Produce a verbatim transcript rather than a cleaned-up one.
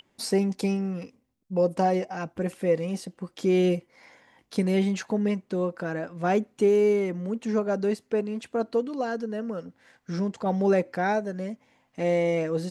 sei em quem botar a preferência, porque, que nem a gente comentou, cara, vai ter muito jogador experiente pra todo lado, né, mano? Junto com a molecada, né? É, os